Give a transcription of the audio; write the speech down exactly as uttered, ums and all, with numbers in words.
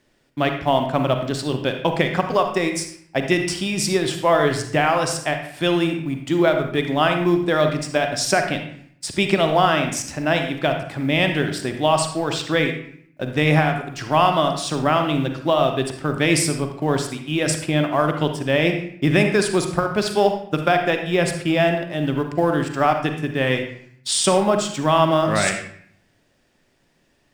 Mike Palm coming up in just a little bit. Okay, a couple updates. I did tease you as far as Dallas at Philly. We do have a big line move there. I'll get to that in a second. Speaking of lines, tonight you've got the Commanders. They've lost four straight. They have drama surrounding the club. It's pervasive, of course, the E S P N article today. You think this was purposeful? The fact that E S P N and the reporters dropped it today. So much drama. Right.